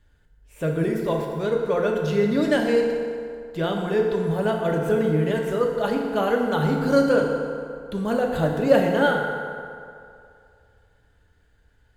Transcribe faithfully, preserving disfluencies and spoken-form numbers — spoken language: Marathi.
सगळी सॉफ्टवेअर प्रॉडक्ट जेन्युइन आहेत, त्यामुळे तुम्हाला अडचण येण्याचं काही कारण नाही खरं तर. तुम्हाला खात्री आहे ना?